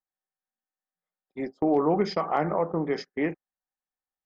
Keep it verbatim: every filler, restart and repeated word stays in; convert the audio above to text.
Die zoologische Einordnung der Spezies